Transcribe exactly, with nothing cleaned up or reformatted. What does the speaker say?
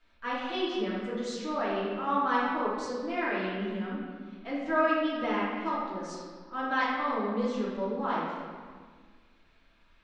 I hate him for destroying all my hopes of marrying him and throwing me back helpless on my own miserable life.